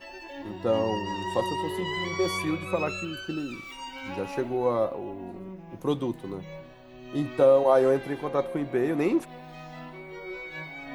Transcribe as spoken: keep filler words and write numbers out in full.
Então, só se eu fosse imbecil de falar que, que ele já chegou a, o, o produto, né? Então, aí eu entrei em contato com o eBay, eu nem